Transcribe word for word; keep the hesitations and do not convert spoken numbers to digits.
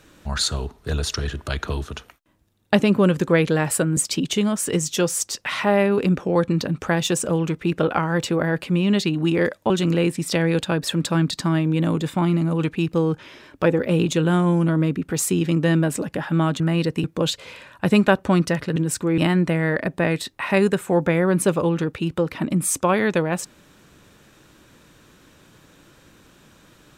more so illustrated by COVID. I think one of the great lessons teaching us is just how important and precious older people are to our community. We are indulging lazy stereotypes from time to time, you know, defining older people by their age alone, or maybe perceiving them as like a homogeneity. But I think that point Declan is screwing in there about how the forbearance of older people can inspire the rest.